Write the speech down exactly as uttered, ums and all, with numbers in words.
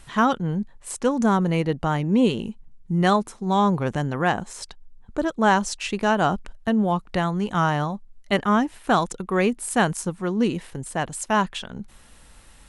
Houghton, still dominated by me, knelt longer than the rest, but at last she got up and walked down the aisle, and I felt a great sense of relief and satisfaction.